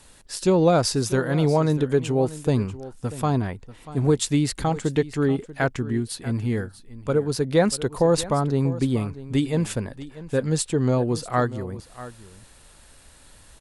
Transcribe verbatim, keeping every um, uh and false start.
Still less is there any one individual thing, the finite, in which these contradictory attributes inhere. But it was against a corresponding being, the infinite, that Mister Mill was arguing.